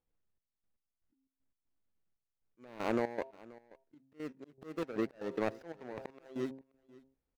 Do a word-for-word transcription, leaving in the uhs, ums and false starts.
まあ、あの、あの、一定、一定程度理解できます。そもそもそんなに